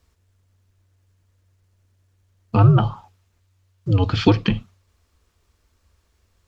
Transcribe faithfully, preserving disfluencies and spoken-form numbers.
Anda, no, qué fuerte.